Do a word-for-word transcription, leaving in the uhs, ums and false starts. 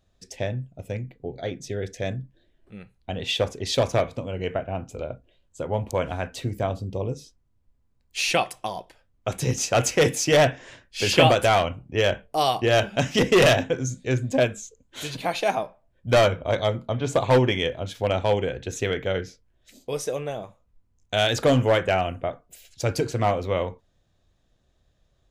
ten, I think, or eight zeros ten, mm. and it's shot. It's shot up. It's not going to go back down to that. So at one point, I had two thousand dollars. Shut up. I did. I did. Yeah. But it's come back down. Yeah. Up. Yeah. yeah. It was, it was intense. Did you cash out? No. I, I'm. I'm just like holding it. I just want to hold it. Just see where it goes. What's it on now? Uh, it's gone right down. About. So I took some out as well.